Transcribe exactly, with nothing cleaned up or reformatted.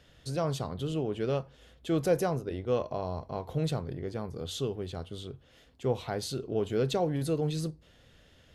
是这样想，就是我觉得就在这样子的一个呃呃空想的一个这样子的社会下，就是就还是我觉得教育这东西是